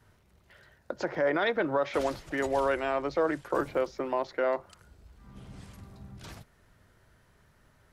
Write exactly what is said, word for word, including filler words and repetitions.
That's okay. Not even Russia wants to be at war right now. There's already protests in Moscow.